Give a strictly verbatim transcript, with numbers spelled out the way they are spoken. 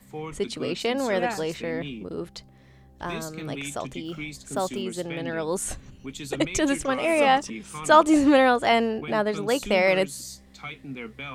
situation where the glacier moved um, like salty, salties and minerals to this one area, salties and minerals, and now there's a lake there, and it's